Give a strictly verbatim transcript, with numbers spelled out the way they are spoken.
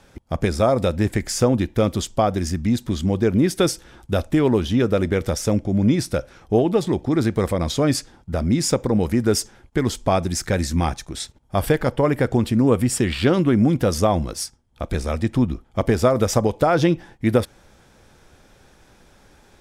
Apesar da defecção de tantos padres e bispos modernistas, da teologia da libertação comunista ou das loucuras e profanações da missa promovidas pelos padres carismáticos. A fé católica continua vicejando em muitas almas, apesar de tudo, apesar da sabotagem e da